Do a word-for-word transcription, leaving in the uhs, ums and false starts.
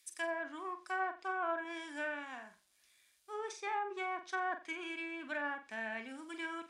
Скажу, который га. У семье четыре брата, люблю